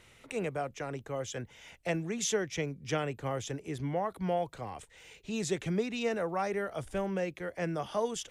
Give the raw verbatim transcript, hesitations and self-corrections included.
Talking about Johnny Carson and researching Johnny Carson is Mark Malkoff. He's a comedian, a writer, a filmmaker, and the host